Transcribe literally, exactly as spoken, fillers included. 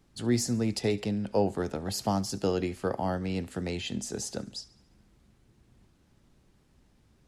has recently taken over the responsibility for Army information systems.